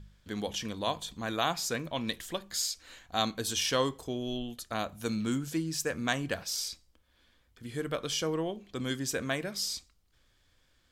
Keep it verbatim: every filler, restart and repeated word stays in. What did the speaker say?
been watching a lot. My last thing on Netflix um, is a show called uh, The Movies That Made Us. Have you heard about this show at all? The Movies That Made Us?